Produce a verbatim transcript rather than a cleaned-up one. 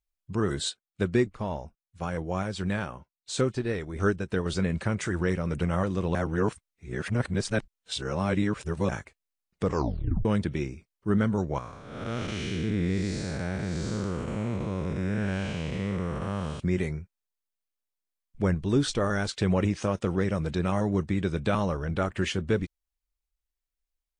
Bruce, the big call, via Wiser Now. So today we heard that there was an in-country raid on the Dinar Little Arif, Hirschnucknessnet, Sirlidirfdervak. But are going to be, remember why? Meeting. When Blue Star asked him what he thought the rate on the dinar would be to the dollar and Doctor Shabibi